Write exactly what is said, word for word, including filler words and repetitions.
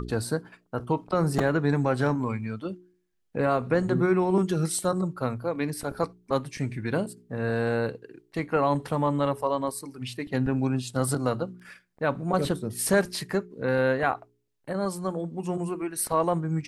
açıkçası. Ya toptan ziyade benim bacağımla oynuyordu. Ya ben de böyle olunca hırslandım kanka. Beni sakatladı çünkü biraz. Ee, tekrar antrenmanlara falan asıldım. İşte kendimi bunun için hazırladım. Ya bu Çok maça güzel. sert çıkıp e, ya en azından omuz omuza böyle sağlam bir